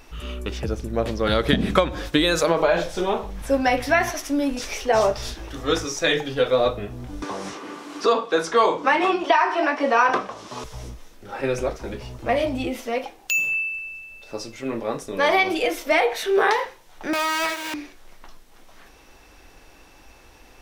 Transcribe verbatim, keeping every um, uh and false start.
Ich hätte das nicht machen sollen. Ja, okay, komm, wir gehen jetzt einmal bei Ashes Zimmer. So, Max, was hast du mir geklaut? Du wirst es safe nicht erraten. So, let's go. Mein Handy lag ja noch getan. Nein, das lag ja nicht. Mein Handy ist weg. Das hast du bestimmt im Branzen oder? Mein Handy ist weg schon mal.